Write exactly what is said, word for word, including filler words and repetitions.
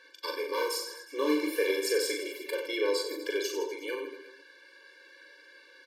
Además, no hay diferencias significativas entre su opinión